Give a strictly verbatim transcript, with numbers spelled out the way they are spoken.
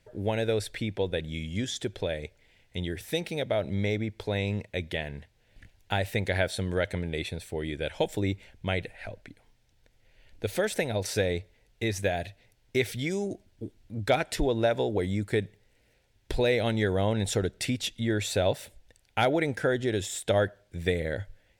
one of those people that you used to play and you're thinking about maybe playing again, I think I have some recommendations for you that hopefully might help you. The first thing I'll say is that if you got to a level where you could play on your own and sort of teach yourself, I would encourage you to start there